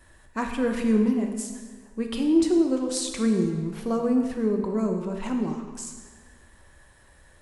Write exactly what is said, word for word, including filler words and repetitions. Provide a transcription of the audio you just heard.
After a few minutes, we came to a little stream flowing through a grove of hemlocks.